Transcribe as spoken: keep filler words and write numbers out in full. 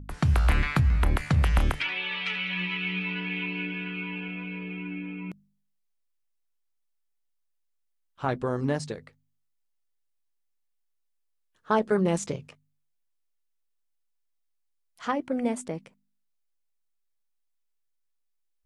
Hypermnestic. Hypermnestic. Hypermnestic.